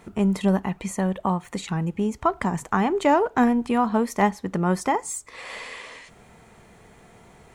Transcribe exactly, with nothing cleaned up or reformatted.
into another episode of the Shiny Bees podcast. I am Jo and your hostess with the mostess.